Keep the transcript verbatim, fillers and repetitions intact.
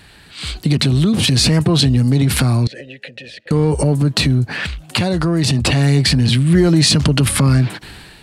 You get your loops, your samples, and your MIDI files, and you can just go over to categories and tags, and it's really simple to find